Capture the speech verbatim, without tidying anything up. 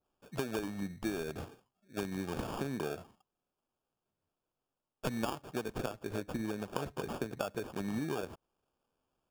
the way you did when you were single and not get attracted to you in the first place. Think about this. When you were